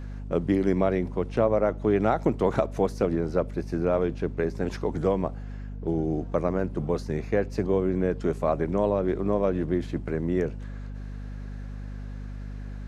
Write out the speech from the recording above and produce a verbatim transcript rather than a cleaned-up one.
bili Marinko Čavara, koji je nakon toga postavljen za predsjedavajućeg predstavničkog doma u parlamentu Bosne i Hercegovine. Tu je Fadir Novavić, bivši premijer